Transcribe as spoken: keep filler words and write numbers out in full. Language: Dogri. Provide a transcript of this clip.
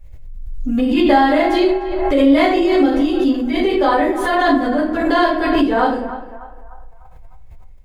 मिगी डर ऐ जे तेलै दियें मतियें कीमतें दे कारण साढ़ा नगद भंडार घटी जाग।